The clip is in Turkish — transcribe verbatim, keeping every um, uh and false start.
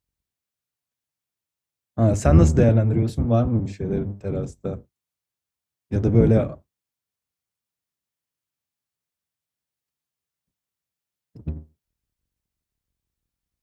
Ha, sen nasıl değerlendiriyorsun? Var mı bir şeylerin terasta? Ya da böyle